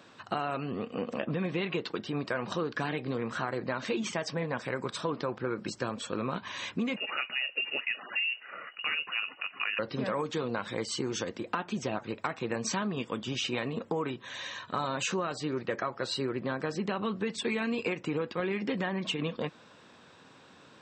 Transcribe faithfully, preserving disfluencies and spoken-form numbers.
მე მე ვერ გეტყვით, იმიტომ რომ მხოლოდ გარეგნული მხარე ვნახე, ისაც მე ვნახე როგორც ცხოველთა უფლებების დამცველმა. მინდა იმიტომ რომ ოჯერ ვნახე ეს სიუჟეტი, ათი ძაღლი, აქედან სამი იყო ჯიშიანი, ორი შუააზიური და კავკასიური ნაგაზი, დაბალბეწვიანი, ერთი როტველერი და დანარჩენი